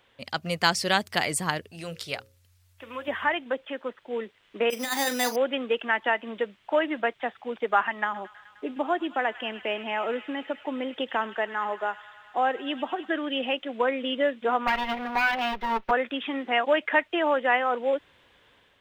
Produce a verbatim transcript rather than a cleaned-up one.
अपने तासुरात का इजहार यूं किया। तो मुझे हर एक बच्चे को स्कूल भेजना है और मैं वो दिन देखना चाहती हूँ जब कोई भी बच्चा स्कूल से बाहर ना हो। एक बहुत ही बड़ा कैंपेन है और उसमें सबको मिल के काम करना होगा और ये बहुत ज़रूरी है कि वर्ल्ड लीडर्स जो हमारे रहनुमा हैं, जो पॉलिटिशियंस हैं, वो इकट्ठे हो जाए और वो